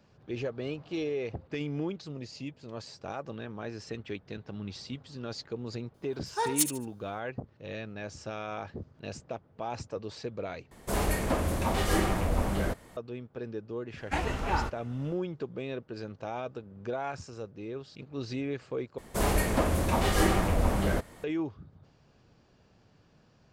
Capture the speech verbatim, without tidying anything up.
Veja bem que tem muitos municípios no nosso estado, né? Mais de cento e oitenta municípios, e nós ficamos em terceiro lugar é, nessa, nesta pasta do Sebrae. Do empreendedor de Xaxim está muito bem representado, graças a Deus. Inclusive foi...